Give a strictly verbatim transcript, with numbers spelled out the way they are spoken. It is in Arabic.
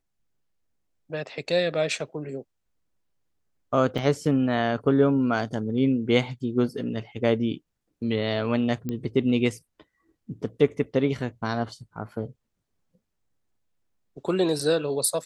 بقت حكاية بعيشها كل يوم. اه، تحس ان كل يوم تمرين بيحكي جزء من الحكاية دي، م- وانك مش بتبني جسم، انت بتكتب تاريخك مع نفسك حرفيا. وكل نزال هو صف